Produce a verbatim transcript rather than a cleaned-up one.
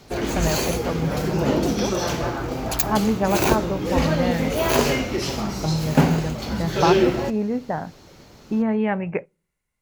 A amiga, ela casou com a mulher. A mulher tinha quatro filhos já. E aí, amiga,